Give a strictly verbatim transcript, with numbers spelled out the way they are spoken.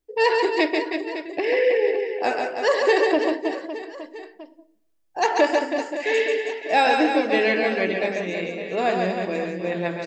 Ah, descubrieron América, sí, dos años después de la